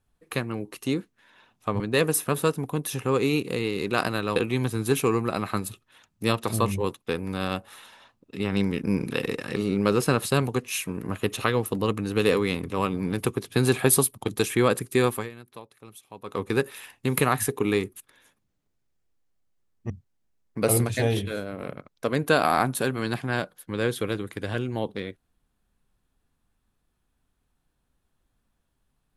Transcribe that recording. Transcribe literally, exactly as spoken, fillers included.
كانوا كتير، فمتضايق. بس في نفس الوقت ما كنتش اللي هو ايه, إيه لا انا لو قالوا لي ما تنزلش اقول لهم لا انا هنزل. دي ما بتحصلش مم. برضه، لان آه، يعني م- المدرسه نفسها ما كنتش ما كانتش حاجه مفضله بالنسبه لي قوي. يعني لو ان انت كنت بتنزل حصص ما كنتش في وقت كتير رفاهيه ان انت تقعد تكلم صحابك او كده، يمكن عكس الكليه. طب بس ما انت كانش شايف. آه، طب انت عندي سؤال، بما ان احنا في مدارس ولاد وكده، هل الموضوع